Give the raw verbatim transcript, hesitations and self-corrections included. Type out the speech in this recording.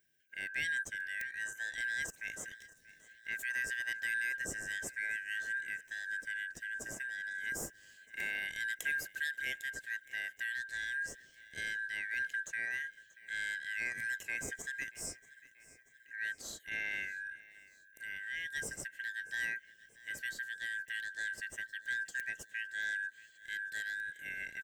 Ability load is the earliest classic. For those of you that don't know, this is a small version of the Nintendo Entertainment System N E S, uh, and it comes pre-packaged with uh, thirty games and uh, one controller, and all of the classics and bits, which, uh, uh, I guess it's a pretty good deal, especially for getting thirty games with such a big two bits per game, and getting uh, a